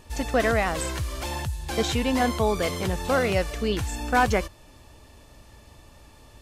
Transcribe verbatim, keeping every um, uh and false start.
to Twitter as the shooting unfolded in a flurry of tweets. Project